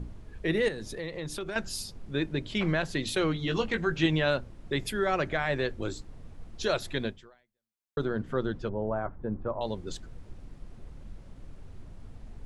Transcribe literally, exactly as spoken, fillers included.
It is. And, and so that's the, the key message. So you look at Virginia, they threw out a guy that was just going to drag them further and further to the left into all of this